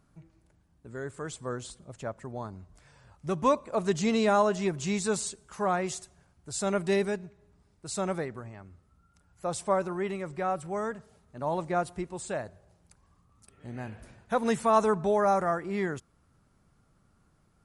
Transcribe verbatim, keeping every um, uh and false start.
the very first verse of chapter one. The book of the genealogy of Jesus Christ, the son of David, the son of Abraham. Thus far the reading of God's word, and all of God's people said, Amen. Amen. Heavenly Father, bore out our ears.